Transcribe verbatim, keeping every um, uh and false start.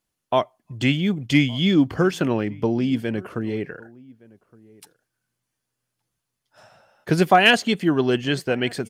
Are, do you do you personally believe in a creator? Because if I ask you if you're religious, that makes it